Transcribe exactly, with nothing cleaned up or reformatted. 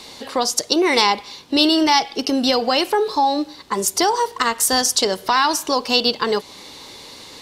across the internet, meaning that you can be away from home and still have access to the files located on your